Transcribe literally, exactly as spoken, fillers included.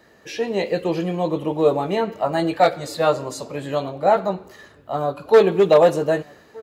Решение это уже немного другой момент, она никак не связана с определенным гардом. Какое люблю давать задание?